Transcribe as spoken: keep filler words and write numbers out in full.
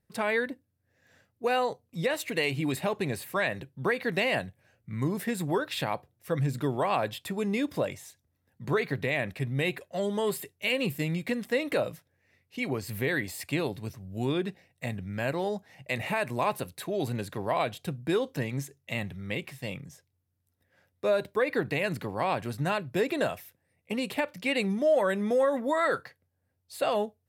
tired? Well, yesterday he was helping his friend, Breaker Dan, move his workshop from his garage to a new place. Breaker Dan could make almost anything you can think of. He was very skilled with wood and metal and had lots of tools in his garage to build things and make things. But Breaker Dan's garage was not big enough, and he kept getting more and more work. So